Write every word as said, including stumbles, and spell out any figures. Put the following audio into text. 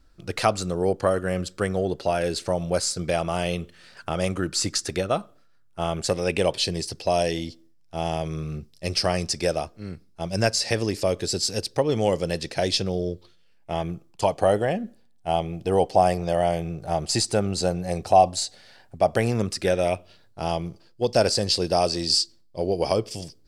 the Cubs and the Raw programs bring all the players from Western Balmain um, and Group six together um, so that they get opportunities to play um, and train together. Mm. Um, and that's heavily focused. It's it's probably more of an educational um, type program. Um, they're all playing their own um, systems and, and clubs, but bringing them together, um, what that essentially does is, or what we're hopeful